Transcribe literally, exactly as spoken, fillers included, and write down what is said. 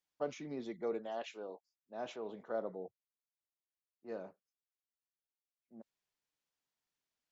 country music, go to Nashville. Nashville is incredible. Yeah.